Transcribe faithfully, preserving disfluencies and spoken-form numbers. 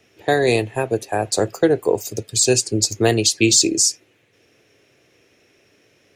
Riparian habitats are critical for the persistence of many species.